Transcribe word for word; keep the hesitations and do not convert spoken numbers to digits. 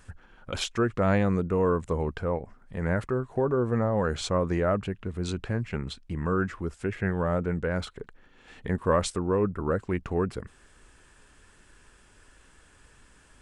a strict eye on the door of the hotel, and after a quarter of an hour saw the object of his attentions emerge with fishing rod and basket, and cross the road directly towards him.